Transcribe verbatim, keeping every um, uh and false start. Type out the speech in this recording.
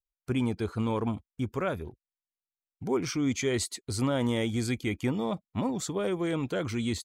принятых норм и правил. Большую часть знания о языке кино мы усваиваем также,